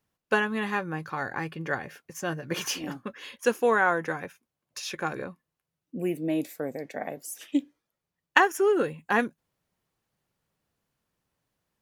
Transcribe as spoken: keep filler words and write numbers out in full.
But I'm going to have my car. I can drive. It's not that big a deal. Yeah. It's a four-hour drive to Chicago. We've made further drives. Absolutely. I'm